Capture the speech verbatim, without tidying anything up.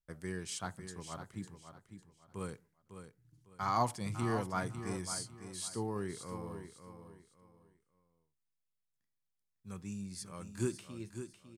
like very shocking to a lot of people. But but I often hear I often like hear this, like this story, story of, of you know these uh, good kids, good kids